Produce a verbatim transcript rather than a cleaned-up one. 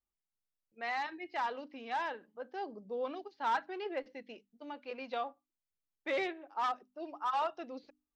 मैं भी चालू थी यार, मतलब दोनों को साथ में नहीं भेजती थी, तुम अकेली जाओ, फिर आ, तुम आओ तो दूसरे